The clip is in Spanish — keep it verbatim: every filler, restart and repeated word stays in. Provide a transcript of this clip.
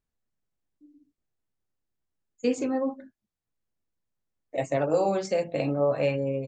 Sí, sí me gusta. De hacer dulces, tengo, eh,